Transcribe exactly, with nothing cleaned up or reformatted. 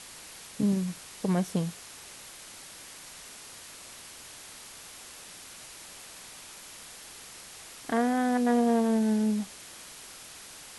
Mm, ¿cómo así? Ah,